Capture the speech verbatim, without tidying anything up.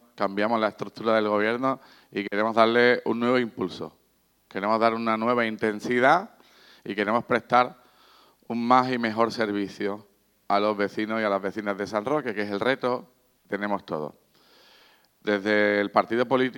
cambiamos la estructura del gobierno y queremos darle un nuevo impulso. Queremos dar una nueva intensidad y queremos prestar un más y mejor servicio a los vecinos y a las vecinas de San Roque, que es el reto que tenemos todos. Desde el partido político